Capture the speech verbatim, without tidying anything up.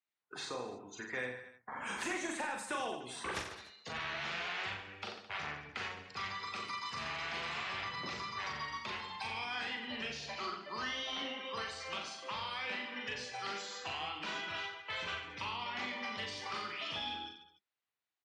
souls, okay? Teachers have souls! I'm Mister Green Christmas, I'm Mister Sun.